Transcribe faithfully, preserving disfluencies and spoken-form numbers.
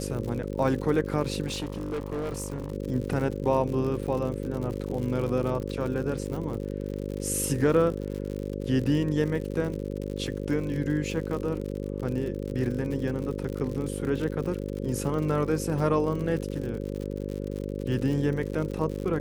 desem, hani alkole karşı bir şekilde koyarsın, internet bağımlılığı falan filan, artık onları da rahatça halledersin ama sigara yediğin yemekten çıktığın yürüyüşe kadar, hani birilerinin yanında takıldığın sürece kadar insanın neredeyse her alanını etkiliyor. Yediğin yemekten tat bırak.